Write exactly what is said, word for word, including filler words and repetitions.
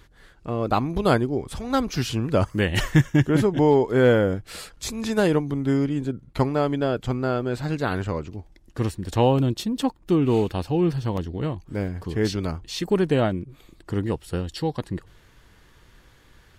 어, 남부는 아니고 성남 출신입니다. 네. 그래서 뭐, 예, 친지나 이런 분들이 이제 경남이나 전남에 살지 않으셔가지고. 그렇습니다. 저는 친척들도 다 서울 사셔가지고요. 네. 그 제주나. 시, 시골에 대한 그런 게 없어요. 추억 같은 게.